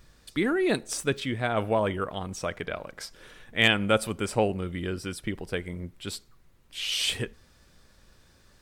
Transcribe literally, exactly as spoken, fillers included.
experience that you have while you're on psychedelics. And that's what this whole movie is, is people taking just shit